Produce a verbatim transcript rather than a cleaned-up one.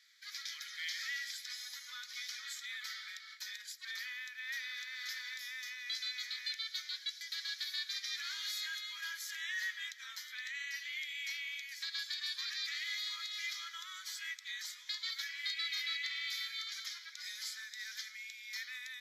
porque eres tú a quien yo siempre esperé. Gracias por hacerme tan feliz, porque contigo no sé qué sufrir. Ese día de mi